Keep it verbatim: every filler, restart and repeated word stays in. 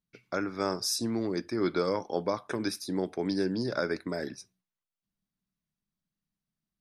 Alvin, Simon et Théodore embarquent clandestinement pour Miami avec Miles.